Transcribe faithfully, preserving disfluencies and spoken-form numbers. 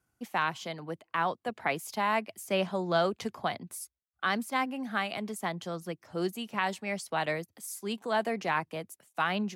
fashion without the price tag, say hello to Quince. I'm snagging high-end essentials like cozy cashmere sweaters, sleek leather jackets, fine